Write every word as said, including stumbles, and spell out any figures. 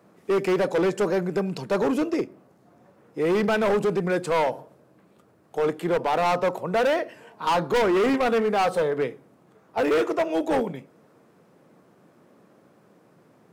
ए कईटा कलेज टका थट्टा करुँच यही माने होउछन्ति मिले छ कलकीर बारह हाथ खंडारे आग यही माने विनाश हेबे। अरे ये कथा मु कहूनी।